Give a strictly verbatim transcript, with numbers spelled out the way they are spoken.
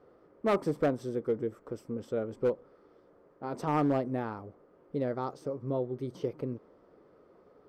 Marks and Spencer's are good with customer service, but at a time like now, you know, that sort of mouldy chicken